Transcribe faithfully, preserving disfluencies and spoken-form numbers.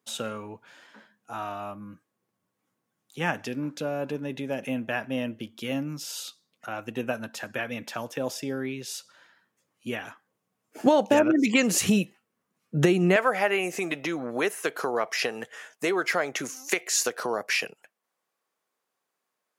So, um, yeah, didn't uh, didn't they do that in Batman Begins? Uh, they did that in the te- Batman Telltale series. Yeah. Well, Batman yeah, Begins, he they never had anything to do with the corruption. They were trying to fix the corruption.